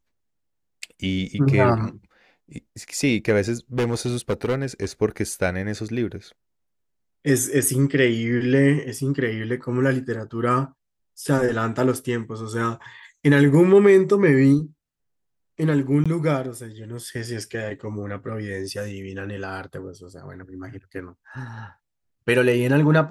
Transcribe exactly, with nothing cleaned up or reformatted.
Y, y que No, y- sí, que a veces vemos esos patrones es porque están en esos libros. es, es increíble, es increíble cómo la literatura se adelanta a los tiempos. O sea, en algún momento me vi en algún lugar, o sea, yo no sé si es que hay como una providencia divina en el arte, pues, o sea, bueno, me imagino que no. Pero leí en alguna